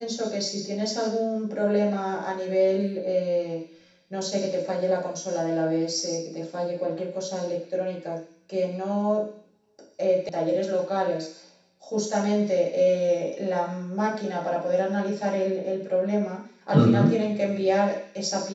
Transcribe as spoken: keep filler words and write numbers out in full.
pienso que si tienes algún problema a nivel, eh, no sé, que te falle la consola del A B S, que te falle cualquier cosa electrónica, que no eh, talleres locales, justamente eh, la máquina para poder analizar el, el problema, al uh-huh. final tienen que enviar esa